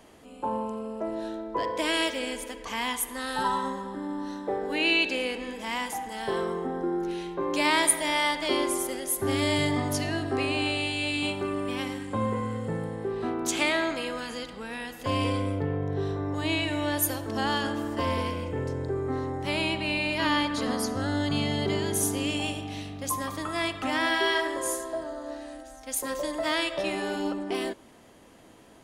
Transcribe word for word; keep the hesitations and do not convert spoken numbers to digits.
But that is the past now. We didn't last now. Guess that this is meant to be. Yeah. Tell me, was it worth it? We were so perfect. Baby, I just want you to see there's nothing like us. There's nothing like you and